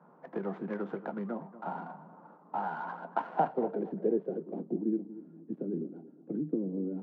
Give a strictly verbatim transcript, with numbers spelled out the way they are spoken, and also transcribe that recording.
meter los dineros el camino a, a, a lo que les interesa, a cubrir esta deuda. Por cierto,